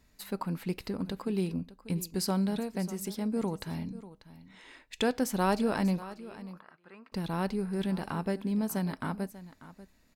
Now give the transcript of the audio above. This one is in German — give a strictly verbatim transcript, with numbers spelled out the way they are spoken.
für Konflikte unter Kollegen, insbesondere wenn sie sich ein Büro teilen. Stört das Radio einen der radiohörende Arbeitnehmer seine Arbeit